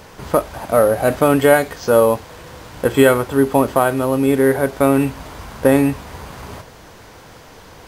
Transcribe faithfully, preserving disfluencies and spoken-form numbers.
or headphone jack. So if you have a three point five millimeter headphone thing,